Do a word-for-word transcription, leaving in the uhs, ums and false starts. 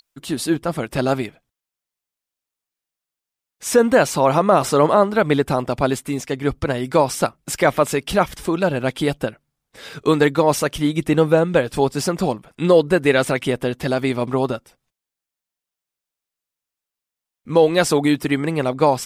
sjukhus utanför Tel Aviv. Sedan dess har Hamas och de andra militanta palestinska grupperna i Gaza skaffat sig kraftfullare raketer. Under Gaza-kriget i november tjugohundratolv nådde deras raketer Tel Aviv-området. Många såg utrymningen av Gaza